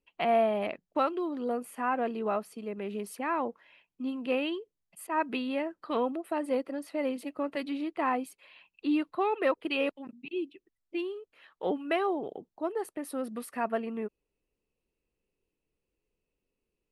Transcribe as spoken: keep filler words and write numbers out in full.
É, quando lançaram ali o auxílio emergencial, ninguém sabia como fazer transferência em contas digitais. E como eu criei um vídeo, sim, o meu, quando as pessoas buscavam ali no